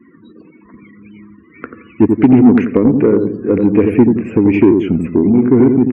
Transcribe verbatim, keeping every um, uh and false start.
Jetzt bin ich mal gespannt, also der Film, das habe ich jetzt schon zweimal gehört mit